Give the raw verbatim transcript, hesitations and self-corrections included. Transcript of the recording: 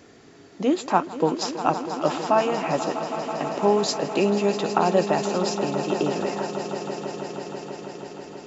These tugboats are a fire hazard and pose a danger to other vessels in the area.